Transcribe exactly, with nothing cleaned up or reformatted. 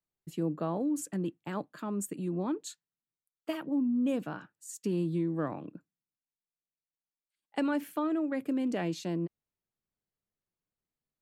with your goals and the outcomes that you want, that will never steer you wrong. And my final recommendation,